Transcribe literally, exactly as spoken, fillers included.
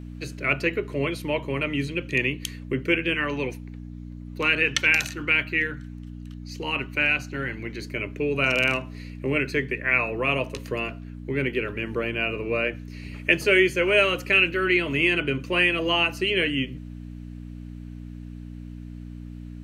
Just I take a coin, a small coin. I'm using a penny. We put it in our little flathead fastener back here, slotted fastener, and we're just going to pull that out. And we're going to take the owl right off the front. We're going to get our membrane out of the way. And so you say, well, it's kind of dirty on the end. I've been playing a lot. So, you know, you